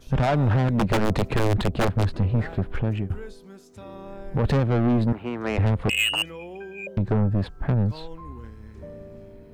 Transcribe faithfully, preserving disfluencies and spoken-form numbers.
But I'm hardly going to come to give Mister Heathcliff pleasure. Whatever reason he may have for go this pence,